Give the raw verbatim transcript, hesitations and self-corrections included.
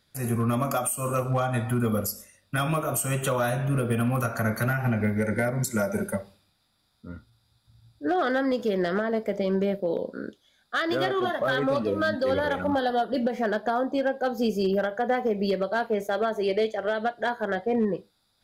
jiru nama qabsoorra waan hedduu dabarse nama qabsoo jecha waa hedduu dhabe namoota akkana kana kana gargaaruun silaa dirqama. No namni kenna maal akka ta'e hin beeku. Ani garuu bara mootummaan doolaara kuma lamaaf dhibba shan akkaawuntii irra qabsiisi rakkataa kee biyya baqaa keessaa baase jedhee carraa badhaa kana kenne.